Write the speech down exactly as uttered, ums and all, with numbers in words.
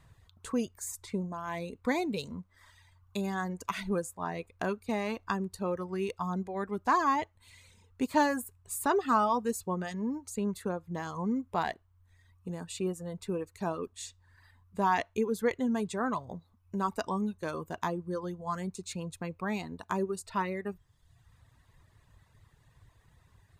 tweaks to my branding. And I was like, okay, I'm totally on board with that, because somehow this woman seemed to have known, but you know, she is an intuitive coach, that it was written in my journal not that long ago that I really wanted to change my brand. I was tired of